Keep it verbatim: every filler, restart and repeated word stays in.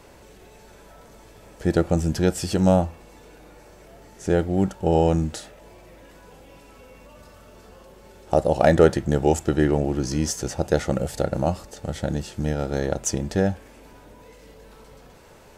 Peter konzentriert sich immer sehr gut und hat auch eindeutig eine Wurfbewegung, wo du siehst, das hat er schon öfter gemacht. Wahrscheinlich mehrere Jahrzehnte.